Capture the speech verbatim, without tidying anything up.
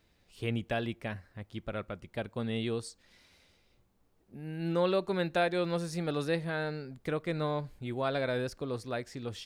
genitálica aquí para platicar con ellos. No leo comentarios, no sé si me los dejan, creo que no. Igual agradezco los likes y los